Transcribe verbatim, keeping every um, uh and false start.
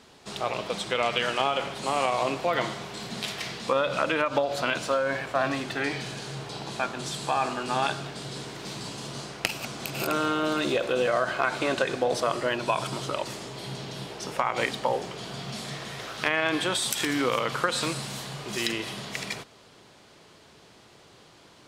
I don't know if that's a good idea or not. If it's not, I'll unplug them. But I do have bolts in it, so if I need to, if I can spot them or not. Uh, yeah, there they are. I can take the bolts out and drain the box myself. It's a five eighths bolt. And just to uh, christen the